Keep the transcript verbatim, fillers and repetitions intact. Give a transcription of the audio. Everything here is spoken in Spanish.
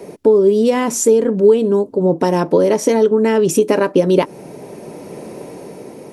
podría ser bueno como para poder hacer alguna visita rápida? Mira,